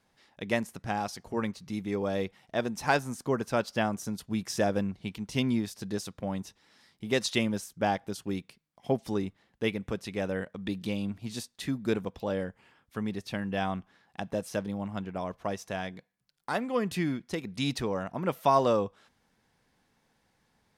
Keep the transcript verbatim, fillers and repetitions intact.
against the pass, according to D V O A. Evans hasn't scored a touchdown since week seven. He continues to disappoint. He gets Jameis back this week. Hopefully, they can put together a big game. He's just too good of a player for me to turn down at that seven thousand one hundred dollars price tag. I'm going to take a detour. I'm going to follow